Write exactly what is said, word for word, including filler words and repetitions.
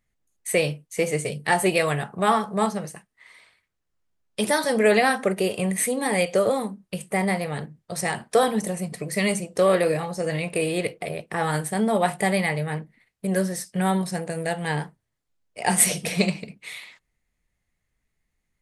Sí, sí, sí, sí. Así que bueno, vamos, vamos a empezar. Estamos en problemas porque encima de todo está en alemán. O sea, todas nuestras instrucciones y todo lo que vamos a tener que ir eh, avanzando va a estar en alemán. Entonces no vamos a entender nada. Así que